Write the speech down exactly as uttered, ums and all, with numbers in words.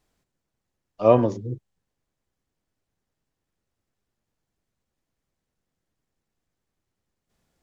اه مظبوط.